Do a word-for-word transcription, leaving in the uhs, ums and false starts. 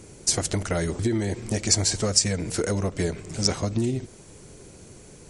w tym kraju. Wiemy, jakie są sytuacje w Europie Zachodniej.